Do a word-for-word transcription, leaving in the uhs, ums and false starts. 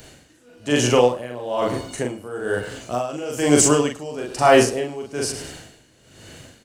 digital analog converter. Uh, another thing that's really cool that ties in with this